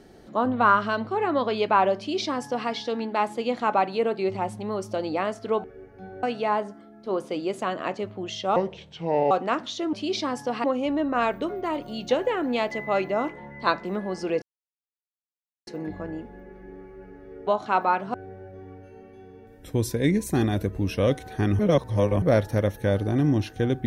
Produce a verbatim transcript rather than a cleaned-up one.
آن و همکارم آقای براتی شصت و هشتمین بسته خبری رادیو تسنیم استان یزد رو از توسعه صنعت پوشاک تا نقش تی شصت و هشت مهم مردم در ایجاد امنیت پایدار تقدیم حضورتون می‌کنیم. با خبرها توسعه صنعت پوشاک تنها راهکار برطرف کردن مشکل